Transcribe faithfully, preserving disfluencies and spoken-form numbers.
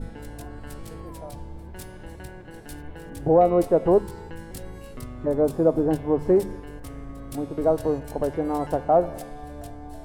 Boa noite a todos. Quero agradecer a presença de vocês. Muito obrigado por compartilhar na nossa casa.